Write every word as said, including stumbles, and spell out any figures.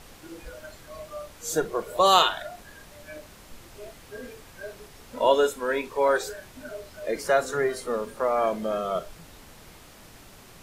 Semper Fi. All this Marine Corps accessories from, from uh,